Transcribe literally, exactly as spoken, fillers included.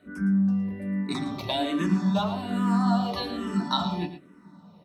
In kleinen Laden am